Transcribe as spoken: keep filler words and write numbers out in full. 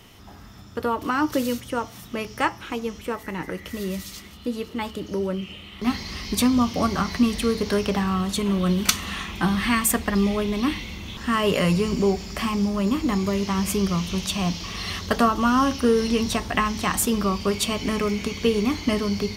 បន្ទាប់មកគឺយើងភ្ជាប់ makeup ហើយយើងភ្ជាប់កណ្ដាលដូចគ្នានេះជាផ្នែកទីbốnណាអញ្ចឹងបងប្អូនទាំងអស់គ្នាជួយកតុយកដោចំនួនห้าสิบหกមែនណាហើយយើងបូកថែមមួយណាដើម្បីឡើង single crochet បន្ទាប់មកគឺយើងចាប់ផ្ដើមចាក់ single crochet នៅរុនទីពីរណានៅរុនទី